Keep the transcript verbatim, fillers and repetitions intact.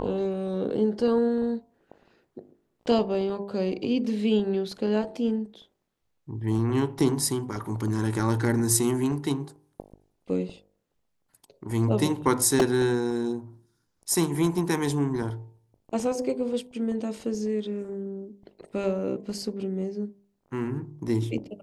Ah, então, tá bem, ok. E de vinho, se calhar tinto. Vinho tinto, sim, para acompanhar aquela carne assim, vinho tinto. Pois, Vinho tá tinto bem. pode ser. eh, Sim, vinho tinto é mesmo o melhor. Ah, sabes o que é que eu vou experimentar fazer hum, para para sobremesa? Hum, diz.